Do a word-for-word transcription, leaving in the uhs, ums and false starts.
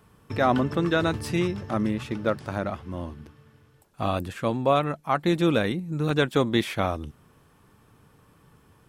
আমন্ত্রণ জানাচ্ছি, আমি শিকদার তাহের আহমদ। আজ সোমবার আটই জুলাই দু হাজার চব্বিশ সাল।